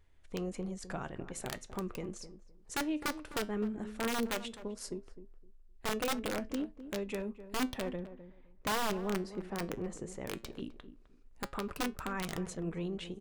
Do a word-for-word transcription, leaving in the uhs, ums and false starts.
things in his garden besides pumpkins, so he cooked for them a fine vegetable soup, and gave Dorothy, Ojo, and Toto, the only ones who found it necessary to eat, a pumpkin pie and some green cheese.